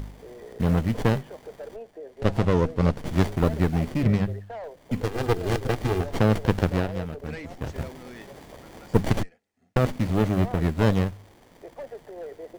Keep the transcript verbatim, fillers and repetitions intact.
Mianowicie pracował od ponad trzydziestu lat w jednej firmie i powodu trafił w książkę Kawiarnia na końcu świata. Pod książki złożył wypowiedzenie,